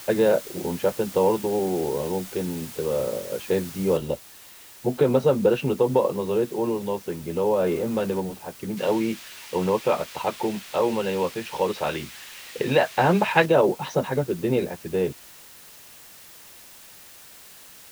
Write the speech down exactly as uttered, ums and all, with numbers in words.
حاجة، ومش عارف انت برضه ممكن تبقى شايف دي ولا لا. ممكن مثلا بلاش نطبق نظرية all or nothing، اللي هو يا إما نبقى متحكمين قوي أو نوافق على التحكم أو ما نوافقش خالص عليه. لا، أهم حاجة أو أحسن حاجة في الدنيا الاعتدال.